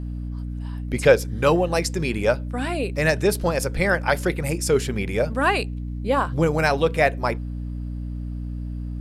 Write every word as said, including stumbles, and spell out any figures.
Because no one likes the media. Right. And at this point, as a parent, I freaking hate social media. Right. Yeah. When when I look at my